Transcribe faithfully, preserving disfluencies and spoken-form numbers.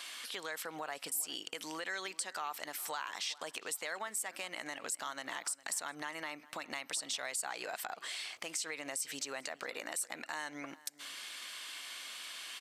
From what I could see. It literally took off in a flash. Like it was there one second and then it was gone the next. So I'm ninety-nine point nine percent sure I saw a U F O. Thanks for reading this if you do end up reading this. I'm, um...